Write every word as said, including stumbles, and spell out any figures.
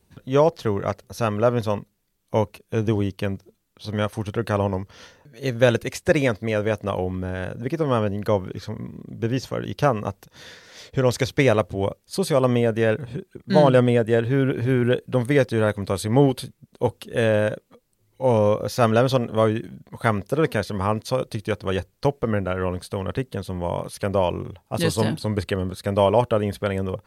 Jag tror att Sam Levinson och The Weeknd, som jag fortsätter att kalla honom, är väldigt extremt medvetna om, eh, vilket de även gav liksom bevis för i Cannes, att hur de ska spela på sociala medier, hur, vanliga mm. medier, hur, hur de vet ju hur det här kommer tas emot. Och, eh, och Sam Levinson var ju, skämtade kanske, men han så, tyckte ju att det var jättetoppen med den där Rolling Stone-artikeln som var skandal, alltså som, som beskrev en skandalartad inspelning ändå.